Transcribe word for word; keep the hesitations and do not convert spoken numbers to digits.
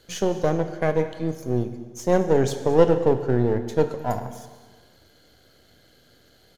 Social Democratic Youth League, Sandler's political career took off.